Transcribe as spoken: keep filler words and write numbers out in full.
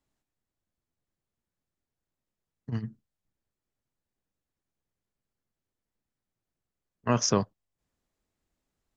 Mhm. Ach so.